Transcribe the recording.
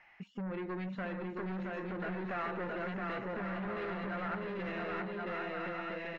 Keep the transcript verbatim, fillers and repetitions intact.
Possiamo ricominciare, ricominciare tutto da capo, da capo, in avanti, in avanti.